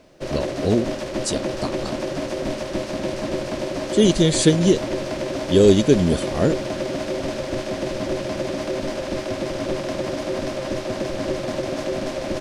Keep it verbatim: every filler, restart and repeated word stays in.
老欧讲大案。这一天深夜，有一个女孩